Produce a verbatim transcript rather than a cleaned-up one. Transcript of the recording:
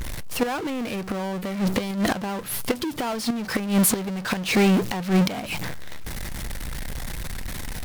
Throughout May and April, there have been about fifty thousand Ukrainians leaving the country every day.